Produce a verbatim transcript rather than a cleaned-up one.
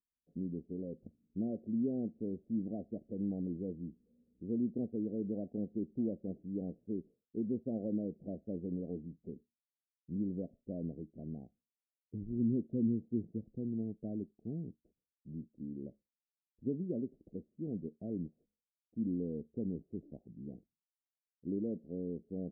ni de ses lettres. Ma cliente suivra certainement mes avis. Je lui conseillerai de raconter tout à son fiancé et de s'en remettre à sa générosité. Milverton ricana. « Vous ne connaissez certainement pas le comte, dit-il. Je vis à l'expression de Holmes qu'il le connaissait fort bien. Les lettres sont